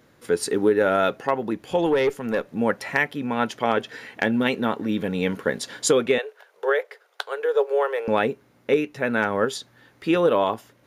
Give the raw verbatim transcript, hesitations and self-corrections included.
It would uh, probably pull away from the more tacky Mod Podge and might not leave any imprints. So again, brick under the warming light, eight, ten hours, peel it off,